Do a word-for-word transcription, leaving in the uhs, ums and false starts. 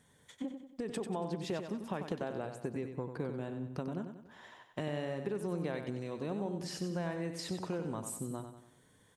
Çok malcı bir şey yaptım fark ederlerse diye korkuyorum yani muhtemelen. Ee, biraz onun gerginliği oluyor ama onun dışında yani iletişim kurarım aslında.